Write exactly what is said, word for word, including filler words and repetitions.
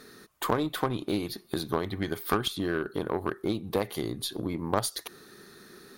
twenty twenty-eight is going to be the first year in over eight decades we must